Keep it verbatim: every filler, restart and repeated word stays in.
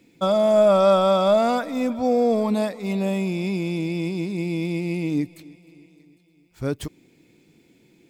آئبون إليك فتوب